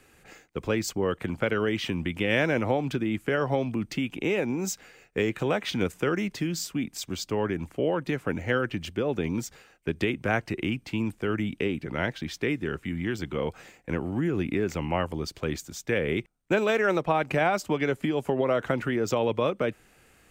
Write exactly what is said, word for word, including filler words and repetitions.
The place where Confederation began and home to the Fairholme Boutique Inns, a collection of thirty-two suites restored in four different heritage buildings that date back to eighteen thirty-eight. And I actually stayed there a few years ago, and it really is a marvelous place to stay. Then later in the podcast, we'll get a feel for what our country is all about by